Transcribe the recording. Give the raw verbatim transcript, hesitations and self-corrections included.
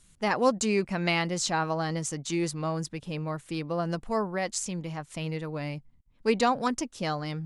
That will do, commanded Chauvelin as the Jew's moans became more feeble and the poor wretch seemed to have fainted away. We don't want to kill him.